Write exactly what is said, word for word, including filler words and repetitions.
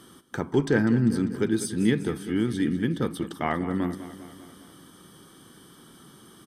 Kaputte Hemden sind prädestiniert dafür, sie im Winter zu tragen, wenn man